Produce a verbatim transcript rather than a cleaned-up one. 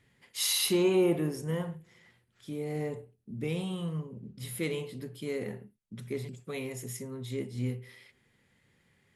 cheiros, né? Que é bem diferente do que é, do que a gente conhece assim no dia a dia.